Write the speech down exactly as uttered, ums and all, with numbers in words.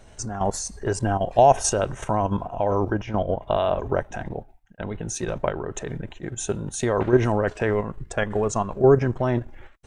is now is now offset from our original uh, rectangle, and we can see that by rotating the cube. So see, our original rectangle was on the origin plane,